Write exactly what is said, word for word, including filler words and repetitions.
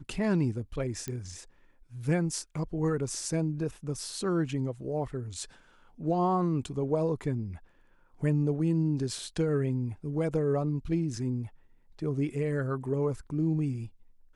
Canny the place is, thence upward ascendeth the surging of waters, wan to the welkin, when the wind is stirring, the weather unpleasing, till the air groweth gloomy.